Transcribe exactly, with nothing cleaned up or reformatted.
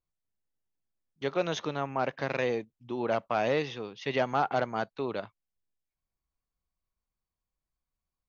Yo conozco una marca re dura para eso. Se llama Armatura.